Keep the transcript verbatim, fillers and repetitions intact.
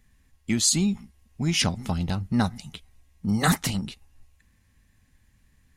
You see, we shall find out nothing. Nothing!